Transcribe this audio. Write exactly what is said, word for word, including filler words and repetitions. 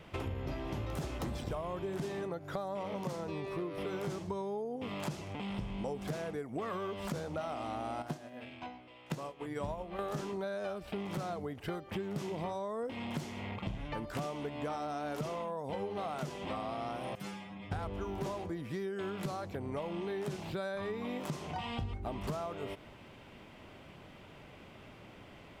We started in a common crucible. Most had it worse than I, but we all learned lessons that we took to heart and come to guide our whole lives by. After all these years, I can only say I'm proud to